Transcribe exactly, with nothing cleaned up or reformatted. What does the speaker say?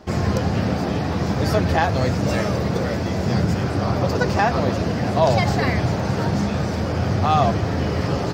There's some cat noise in there. What's with the cat noise? Oh. Cheshire. Oh.